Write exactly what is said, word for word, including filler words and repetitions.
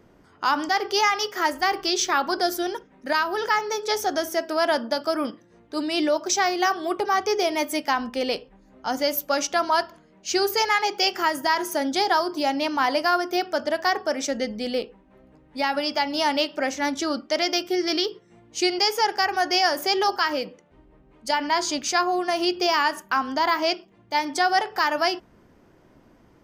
आमदारकी आणि खासदारकी शाबूत असून राहुल गांधींचे सदस्यत्व रद्द करून तुम्ही लोकशाहीला मूठमाती देण्याचे काम केले, असे स्पष्ट मत शिवसेना नेते खासदार संजय राऊत यांनी मालेगाव येथे पत्रकार परिषदेत दिले। यावेळी त्यांनी अनेक प्रश्नांची उत्तरे देखील दिली। शिंदे सरकारमध्ये असे लोक आहेत ज्यांना शिक्षा होऊनही ते आज आमदार आहेत, त्यांच्यावर कारवाई